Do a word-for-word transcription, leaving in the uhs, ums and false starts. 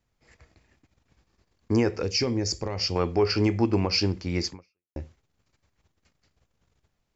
Нет, о чем я спрашиваю, больше не буду машинки есть машины.